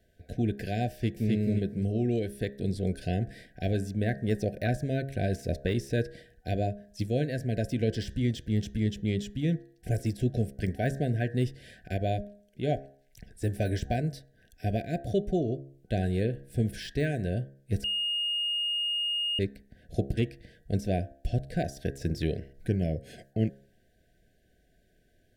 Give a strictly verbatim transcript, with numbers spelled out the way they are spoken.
coole Grafiken mit einem Holo-Effekt und so ein Kram. Aber sie merken jetzt auch erstmal, klar ist das Base-Set, aber sie wollen erstmal, dass die Leute spielen, spielen, spielen, spielen, spielen. Was die Zukunft bringt, weiß man halt nicht. Aber ja, sind wir gespannt. Aber apropos, Daniel, fünf Sterne, jetzt Rubrik, und zwar Podcast-Rezension. Genau. Und